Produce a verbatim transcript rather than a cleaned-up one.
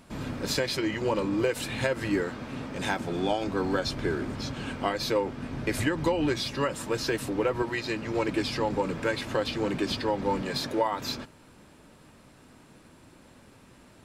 Essentially, you want to lift heavier and have longer rest periods. All right, so if your goal is strength, let's say for whatever reason you want to get stronger on the bench press, you want to get stronger on your squats,